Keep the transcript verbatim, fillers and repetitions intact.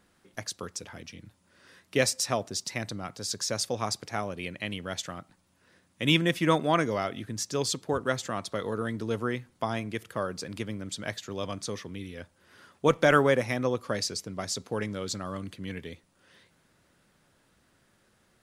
experts at hygiene. Guests' health is tantamount to successful hospitality in any restaurant. And even if you don't want to go out, you can still support restaurants by ordering delivery, buying gift cards, and giving them some extra love on social media. What better way to handle a crisis than by supporting those in our own community?